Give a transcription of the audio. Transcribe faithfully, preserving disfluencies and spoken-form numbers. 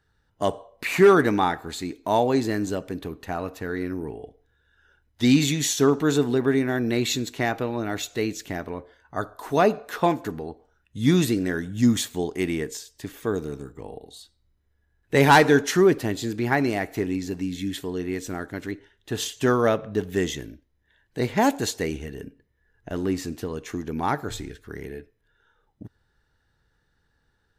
A pure democracy always ends up in totalitarian rule. These usurpers of liberty in our nation's capital and our state's capital are quite comfortable using their useful idiots to further their goals. They hide their true intentions behind the activities of these useful idiots in our country to stir up division. They have to stay hidden, at least until a true democracy is created.